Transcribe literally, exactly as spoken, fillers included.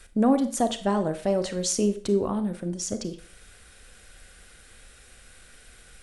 nor did such valor fail to receive due honor from the city.